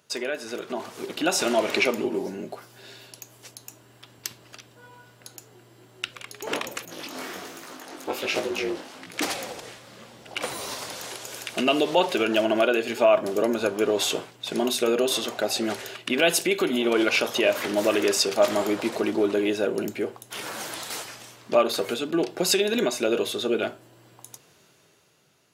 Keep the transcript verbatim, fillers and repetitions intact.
Segherese se lo... no, Killaster no perché c'ha Lulu comunque. Ho flashato il gioco. Andando bot prendiamo una marea di free farm, però mi serve rosso. Se mi hanno stilato il rosso so cazzi mio. I prize piccoli li voglio lasciare T F in modo tale che si farma quei piccoli gold che gli servono in più. Varus ha preso il blu. Può essere che niente lì ma stilato il rosso, sapete?